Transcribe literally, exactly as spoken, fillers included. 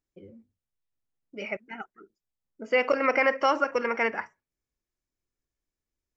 بيحبها. بس هي كل ما كانت طازة كل ما كانت أحسن.